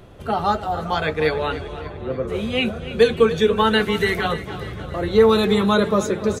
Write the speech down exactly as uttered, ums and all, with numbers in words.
का हाथ और हमारा गिरफ्तार, ये बिल्कुल जुर्माना भी देगा। और ये वाले भी हमारे पास